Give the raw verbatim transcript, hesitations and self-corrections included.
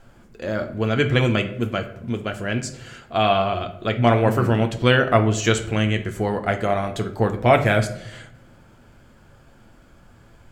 uh, when I've been playing with my with my with my friends, uh, like Modern Warfare for multiplayer, I was just playing it before I got on to record the podcast.